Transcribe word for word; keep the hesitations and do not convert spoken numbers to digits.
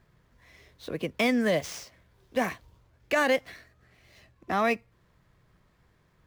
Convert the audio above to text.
So we can end this. Ah, got it. Now I